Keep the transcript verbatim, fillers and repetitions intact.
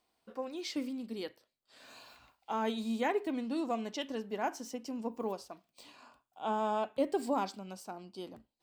полнейший винегрет. А, И я рекомендую вам начать разбираться с этим вопросом. А, Это важно на самом деле.